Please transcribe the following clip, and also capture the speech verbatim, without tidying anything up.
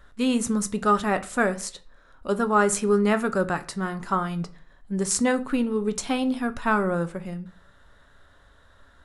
These must be got out first, otherwise he will never go back to mankind, and the Snow Queen will retain her power over him.